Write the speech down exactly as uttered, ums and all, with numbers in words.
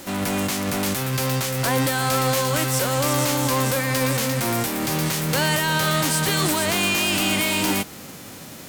I know it's over, but I'm still waiting.